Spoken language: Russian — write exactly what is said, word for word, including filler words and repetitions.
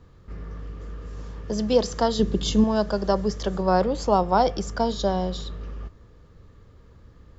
сбер скажи почему я когда быстро говорю слова искажаешь